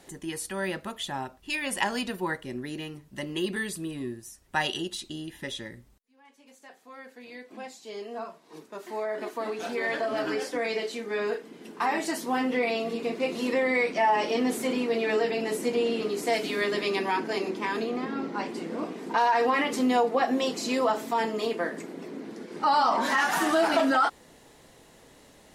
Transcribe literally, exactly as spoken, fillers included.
at the Astoria Bookshop, here is Ellie Dvorkin reading The Neighbor's Muse by H E Fisher. You want to take a step forward for your question oh. before before we hear the lovely story that you wrote? I was just wondering, you can pick either uh, in the city when you were living in the city, and you said you were living in Rockland County now? I do. Uh, I wanted to know what makes you a fun neighbor. Oh, absolutely not.